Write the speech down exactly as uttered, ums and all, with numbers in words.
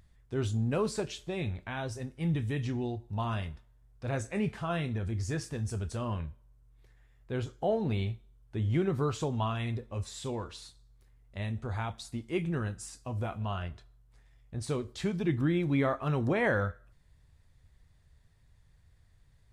There's no such thing as an individual mind that has any kind of existence of its own. There's only the universal mind of Source, and perhaps the ignorance of that mind. And so to the degree we are unaware